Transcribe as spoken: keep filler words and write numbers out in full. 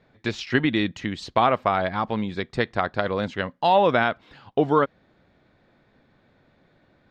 distributed to Spotify, Apple Music, TikTok, Tidal, Instagram, all of that over